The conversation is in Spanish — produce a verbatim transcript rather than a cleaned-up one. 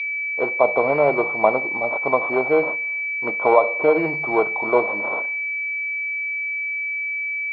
El patógeno de los humanos más conocido es Mycobacterium tuberculosis.